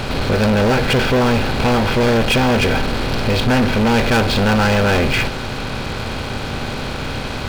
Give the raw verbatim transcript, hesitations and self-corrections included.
with an Electrify Park Flyer charger is meant for NICADS and N I M H.